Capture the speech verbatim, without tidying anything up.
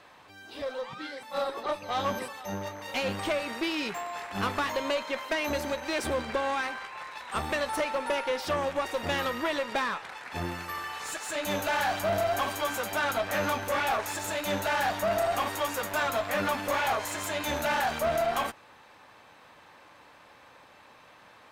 A K B, I'm about to make you famous with this one, boy. I'm finna take them back and show them what Savannah really about. Singing live, I'm from Savannah and I'm proud. Singing live, I'm from Savannah and I'm proud. Singing live, I'm